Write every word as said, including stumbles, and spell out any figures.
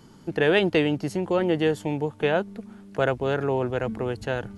Entre veinte y veinticinco años ya es un bosque apto para poderlo volver a aprovechar.